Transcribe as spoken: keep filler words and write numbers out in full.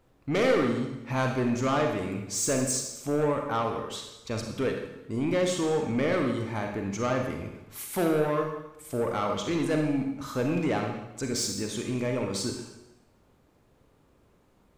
Mary had been driving since four hours. 这样是不对的，你应该说 Mary had been driving for four hours， 因为你在衡量这个时间，所以应该用的是